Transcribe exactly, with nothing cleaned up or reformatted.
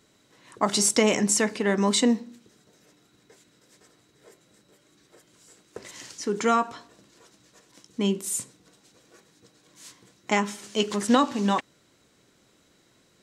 or to stay in circular motion. So drop needs F equals zero point zero